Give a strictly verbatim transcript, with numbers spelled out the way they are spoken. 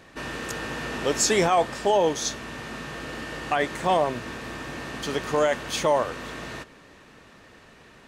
Let's see how close I come to the correct chart.